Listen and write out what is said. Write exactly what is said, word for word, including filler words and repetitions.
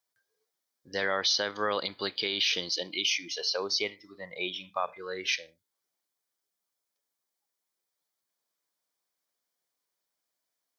There are several implications and issues associated with an aging population.